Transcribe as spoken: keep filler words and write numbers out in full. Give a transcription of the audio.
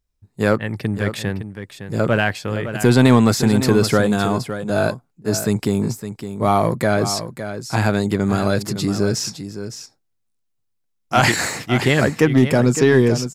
Yep. And conviction. Yep. And conviction. Yep. But actually, yep. if there's anyone listening there's anyone to this right now, this right that, now that is thinking, is thinking, wow, guys, wow, guys, I haven't given my life to Jesus. To Jesus. I, you can. I could be kind of serious.